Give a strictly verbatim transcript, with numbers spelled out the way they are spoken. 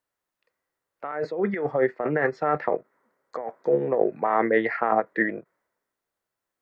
大嫂要去粉嶺沙頭角公路馬尾下段